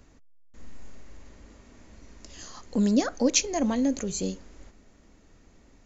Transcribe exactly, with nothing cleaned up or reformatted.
у меня очень нормально друзей